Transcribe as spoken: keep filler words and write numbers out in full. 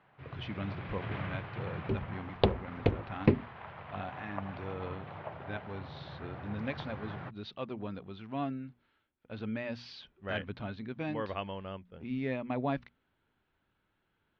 because she runs the program at uh, left Yogi program at that time, uh, and uh, that was. Uh, and the next night was this other one that was run as a mass right. advertising event. More of a Hamonam thing. Yeah, my wife.